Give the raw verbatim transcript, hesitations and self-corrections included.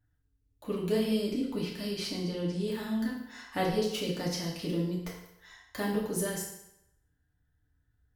Kuruga aheeri kuhika ah'ishengyero ry'eihanga hariho ekicweka kya kiromita kandi okuza